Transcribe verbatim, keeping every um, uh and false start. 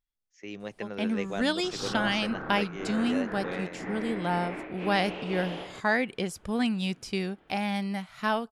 Sí, muéstranos desde And cuándo really se conocen shine hasta by que ya doing what you después truly love, what your heart is pulling you to, and how